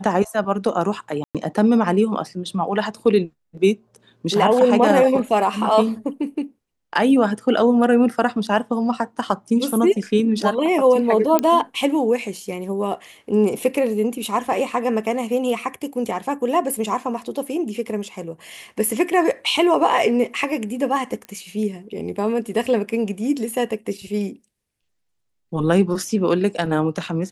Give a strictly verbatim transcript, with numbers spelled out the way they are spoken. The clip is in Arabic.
عايزة برضه أروح يعني أتمِّم عليهم، أصل مش معقولة هادخل البيت مش عارفة لأول مرّة حاجة يوم الفرح، هُم آه. فين. أيوه، هادخل أول مرّة يوم الفرح مش عارفة هُم حتى حاطين بُصّي، شنطي فين، مش عارفة والله هو حاطين الموضوع حاجاتي فين. ده حلو ووِحِش، يعني هو إن فكرة إن أنتِ مش عارفة أي حاجة مكانها فين، هي حاجتِك وأنتِ عارفاها كلّها بس مش عارفة محطوطة فين، دي فكرة مش حلوة. بس فكرة ب حلوة بقى إن حاجة جديدة بقى هتكتشفيها، يعني فاهمة، أنتِ داخلة مكان جديد لسه هتكتشفيه. والله بُصّي، باقول لِك أنا متحمسة